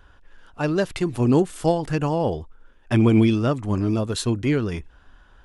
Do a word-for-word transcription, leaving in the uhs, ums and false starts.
I left him for no fault at all, and when we loved one another so dearly,